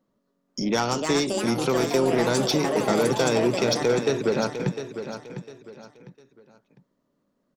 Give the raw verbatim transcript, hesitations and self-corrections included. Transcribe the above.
Iragazi, litro bete ur erantzi eta bertan eduki astebetez beratzen.